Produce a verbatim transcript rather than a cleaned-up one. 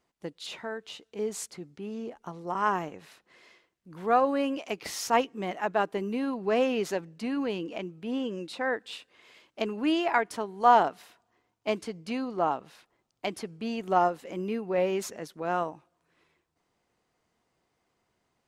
The church is to be alive. Growing excitement about the new ways of doing and being church. And we are to love and to do love and to be love in new ways as well.